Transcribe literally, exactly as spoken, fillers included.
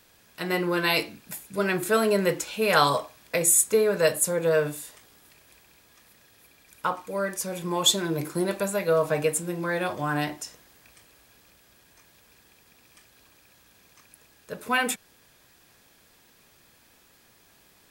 And then when I when I'm filling in the tail, I stay with that sort of upward sort of motion, and I clean up as I go if I get something where I don't want it. The point I'm trying